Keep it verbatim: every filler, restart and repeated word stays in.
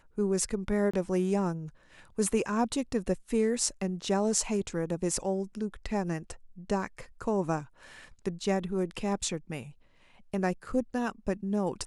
who was comparatively young, was the object of the fierce and jealous hatred of his old lieutenant, Dak Kova, the Jed who had captured me, and I could not but note